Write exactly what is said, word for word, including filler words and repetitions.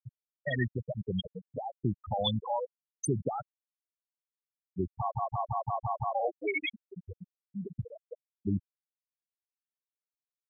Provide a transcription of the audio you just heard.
and it's defensive method. That's his calling guard. So Josh is pop, pop, pop, pop, pop, pop, pop, all waiting for him to put up that.